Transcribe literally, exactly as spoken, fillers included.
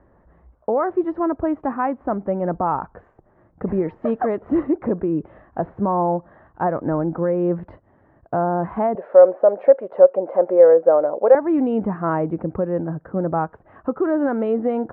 Or if you just want a place to hide something in a box. Could be your secrets. It could be a small, I don't know, engraved uh, head from some trip you took in Tempe, Arizona. Whatever you need to hide, you can put it in the Hakuna box. Hakuna is an amazing